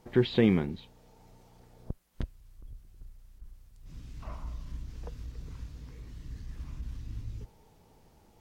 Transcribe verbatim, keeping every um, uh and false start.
Doctor Siemens.